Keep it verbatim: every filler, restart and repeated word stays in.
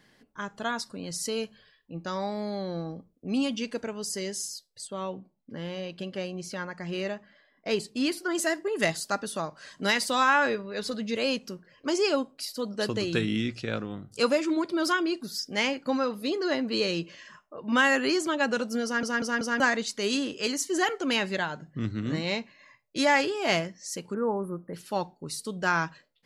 atrás, conhecer. Então, minha dica para vocês, pessoal, né, quem quer iniciar na carreira, é isso. E isso também serve para o inverso, tá, pessoal? Não é só, ah, eu, eu sou do direito, mas e eu que sou da sou T I? Sou do T I, quero... Eu vejo muito meus amigos, né? Como eu vim do M B A, a maioria esmagadora dos meus amigos, amigos, amigos da área de T I, eles fizeram também a virada, uhum. né? E aí é ser curioso, ter foco, estudar,